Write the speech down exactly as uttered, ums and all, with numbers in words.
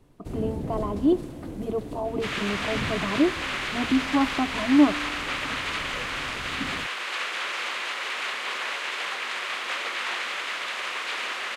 लिङ्कका लागि मेरो पौडी खेल्ने कौशलबारे म विश्वास छैन।